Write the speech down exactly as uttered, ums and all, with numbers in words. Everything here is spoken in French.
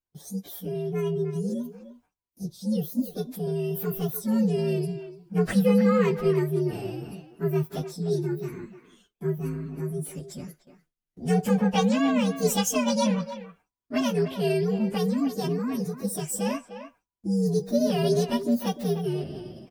fixe dans la mobile, et puis aussi cette euh, sensation de, d'emprisonnement un peu dans, une, euh, dans un statut et dans, un, dans, un, dans une structure. Donc ton compagnon était chercheur également. Voilà, donc euh, mon compagnon également, il était chercheur, il était, euh, il est pas fini sa thèse. Euh,